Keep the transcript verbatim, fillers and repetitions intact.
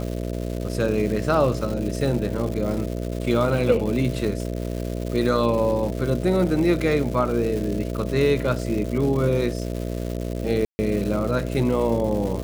o sea, de egresados adolescentes, ¿no? Que van, que van a los boliches. Pero, pero tengo entendido que hay un par de, de discotecas y de clubes. Eh, la verdad es que no,